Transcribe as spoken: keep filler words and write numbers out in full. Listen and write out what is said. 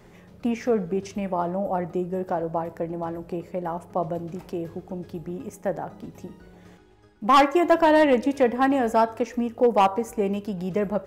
T shirt बेचने वालों और दीगर कारोबार करने वालों के खिलाफ पाबंदी के हुक्म की भी इस्तदा की थी। भारतीय अदाकारा रंजी चड्ढा ने आज़ाद कश्मीर को वापस लेने की गीदड़